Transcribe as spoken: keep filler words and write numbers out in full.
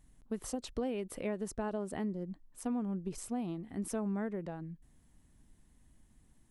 With such blades, ere this battle is ended, someone would be slain, and so murder done.